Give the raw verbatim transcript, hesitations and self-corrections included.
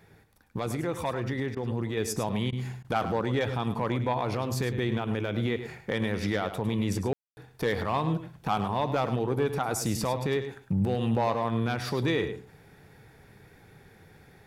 وزیر خارجه جمهوری اسلامی درباره همکاری با آژانس بین‌المللی انرژی اتمی نیز گفت تهران تنها در مورد تأسیسات بمباران نشده